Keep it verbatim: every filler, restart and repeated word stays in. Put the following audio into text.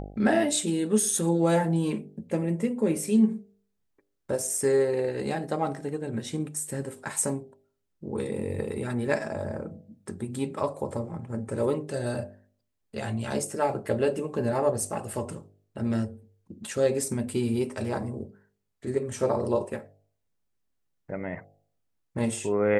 ماشي، بص هو يعني التمرينتين كويسين، بس آه، يعني طبعا كده كده الماشين بتستهدف احسن، ويعني لا آه، بتجيب اقوى طبعا. فانت لو انت يعني عايز تلعب الكابلات دي ممكن نلعبها، بس بعد فترة لما شوية جسمك ايه يتقل يعني، وتلم شوية عضلات يعني. تمام. ماشي.